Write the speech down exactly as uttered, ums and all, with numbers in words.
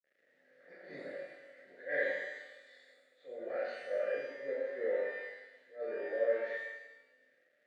Okay. So last time we went through a rather large